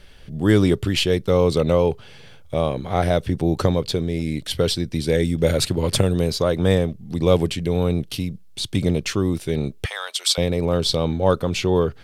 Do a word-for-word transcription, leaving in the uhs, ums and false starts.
Really appreciate those. I know um, I have people who come up to me, especially at these A A U basketball tournaments, like, man, we love what you're doing. Keep speaking the truth. And parents are saying they learned something. Mark, I'm sure